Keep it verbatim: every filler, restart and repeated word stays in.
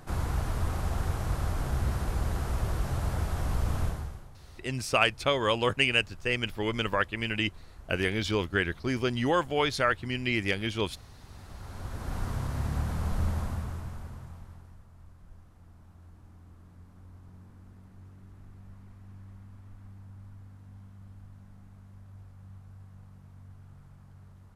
Inside Torah, learning and entertainment for women of our community at the Young Israel of Greater Cleveland. Your voice, our community at the Young Israel of